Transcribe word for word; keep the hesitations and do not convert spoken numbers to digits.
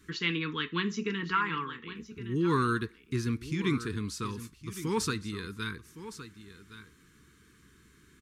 understanding of like, when's he gonna die already? When's he gonna Ward die is imputing Ward to himself the false idea that the false idea that